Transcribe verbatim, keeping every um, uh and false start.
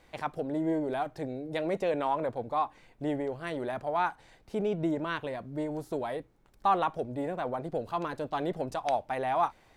ครับผมรีวิวอยู่แล้วถึงยังไม่เจอน้องเดี๋ยวผมก็รีวิวให้อยู่แล้วเพราะว่าที่นี่ดีมากเลยอ่ะวิวสวยต้อนรับผมดีตั้งแต่วันที่ผมเข้ามาจนตอนนี้ผมจะออกไปแล้วอ่ะ